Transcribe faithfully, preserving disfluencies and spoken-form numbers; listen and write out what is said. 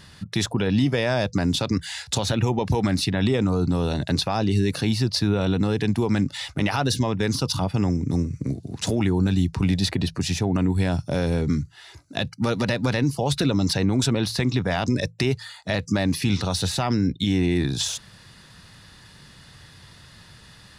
Det skulle da lige være, at man sådan trods alt håber på, at man signalerer noget, noget ansvarlighed i krisetider eller noget i den dur, men, men jeg har det som om, at Venstre træffer nogle, nogle utrolig underlige politiske dispositioner nu her. Øhm, at, hvordan, hvordan forestiller man sig i nogen som helst tænkelig verden, at det, at man filtrer sig sammen i